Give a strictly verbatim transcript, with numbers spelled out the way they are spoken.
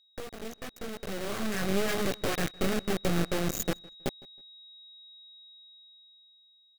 se entregó una vida de declaraciones de penitencia.